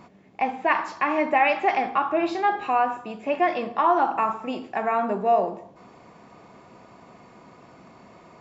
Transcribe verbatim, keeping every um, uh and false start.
As such, I have directed an operational pause be taken in all of our fleets around the world.